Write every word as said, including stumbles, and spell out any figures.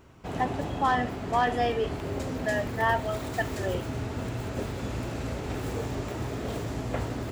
At the point of Royal Navy is the Naval Secretary.